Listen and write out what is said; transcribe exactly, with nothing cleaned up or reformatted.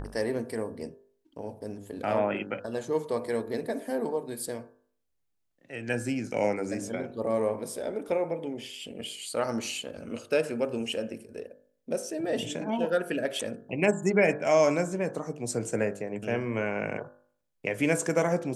تقريبا كيرة والجن. هو كان في اه الأول يبقى أنا شفته كيرة والجن، كان حلو برضه يتسمع. لذيذ، اه كان لذيذ أمير فعلا. كرارة، بس أمير كرارة برضه مش مش صراحة مش مختفي برضه، مش قد كده يعني. بس مش ماشي اه شغال في الأكشن. الناس دي بقت اه الناس دي بقت راحت مسلسلات يعني، مم. فاهم؟ آه، يعني في ناس كده راحت